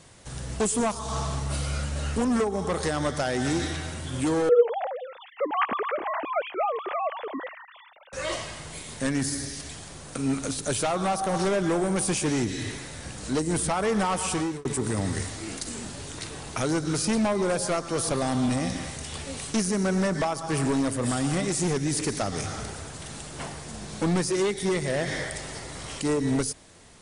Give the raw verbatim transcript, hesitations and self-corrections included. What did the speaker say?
उस वक्त उन लोगों पर क़यामत आएगी जो यानी अशरारुन नास का मतलब है लोगों में से शरीर, लेकिन सारे नास शरीर हो चुके होंगे। हज़रत मसीह मौऊद अलैहिस्सलातु वस्सलाम ने इस ज़िम्न में बाज़ पेशगोइयाँ फरमाई हैं इसी हदीस के ताबे। उनमें से एक ये है कि